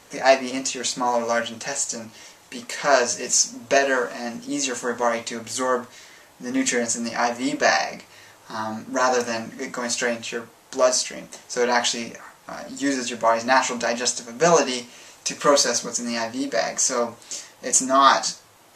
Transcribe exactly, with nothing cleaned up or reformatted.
the I V into your small or large intestine because it's better and easier for your body to absorb the nutrients in the I V bag um, rather than it going straight into your bloodstream. So it actually uh, uses your body's natural digestive ability to process what's in the I V bag. So it's not